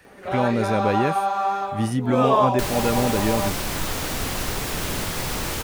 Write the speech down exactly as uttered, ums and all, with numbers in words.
Clan Nazarbayev, visiblement indépendamment d'ailleurs de